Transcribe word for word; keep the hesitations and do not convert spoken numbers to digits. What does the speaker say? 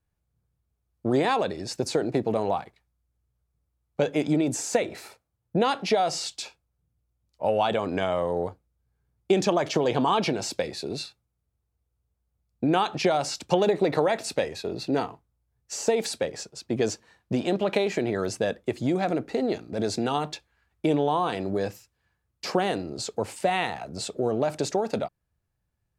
realities that certain people don't like. But it, you need safe, not just, oh, I don't know, intellectually homogenous spaces, not just politically correct spaces, no, safe spaces. Because the implication here is that if you have an opinion that is not in line with trends or fads or leftist orthodoxy,